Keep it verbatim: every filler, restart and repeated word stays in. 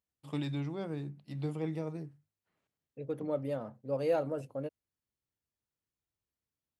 entre les deux joueurs et il devrait le garder. Écoute-moi bien. L'Oréal, moi, je connais.